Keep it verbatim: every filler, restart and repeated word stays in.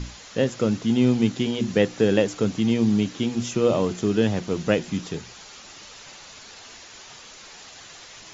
Let's continue making it better. Let's continue making sure our children have a bright future.